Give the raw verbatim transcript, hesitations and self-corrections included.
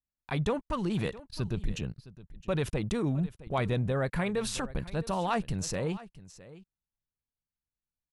"I don't believe it," said the pigeon. "But if they do, why then they're a kind of serpent, that's all I can say."